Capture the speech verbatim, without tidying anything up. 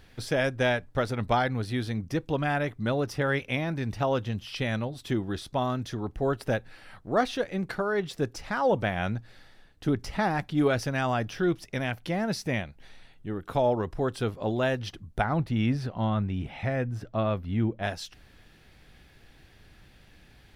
said that President Biden was using diplomatic, military, and intelligence channels to respond to reports that Russia encouraged the Taliban to attack U S and allied troops in Afghanistan. You recall reports of alleged bounties on the heads of U S